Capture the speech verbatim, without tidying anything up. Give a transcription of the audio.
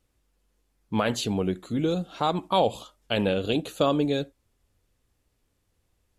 Manche Moleküle haben auch eine ringförmige